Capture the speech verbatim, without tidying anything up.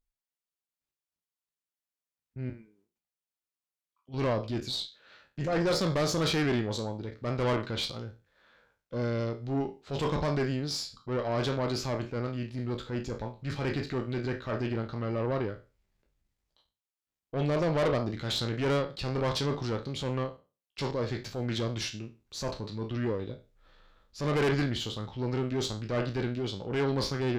Hmm. Olur abi getir. Bir daha gidersen ben sana şey vereyim o zaman direkt. Bende var birkaç tane. Ee, bu foto kapan dediğimiz böyle ağaca mağaca sabitlenen yedi yirmi dört kayıt yapan bir hareket gördüğünde direkt kayda giren kameralar var ya. Onlardan var bende birkaç tane. Bir ara kendi bahçeme kuracaktım. Sonra çok da efektif olmayacağını düşündüm. Satmadım da duruyor öyle. Sana verebilirim istiyorsan. Kullanırım diyorsan. Bir daha giderim diyorsan. Oraya olmasına gerek